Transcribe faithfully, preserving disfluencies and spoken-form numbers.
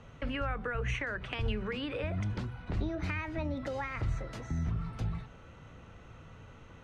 Give you a brochure. Can you read it? Do you have any glasses?